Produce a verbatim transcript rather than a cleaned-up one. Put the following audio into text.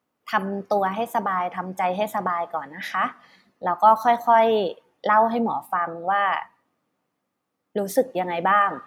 ทำตัวให้สบายทำใจให้สบายก่อนนะคะแล้วก็ค่อยๆเล่าให้หมอฟังว่ารู้สึกยังไงบ้าง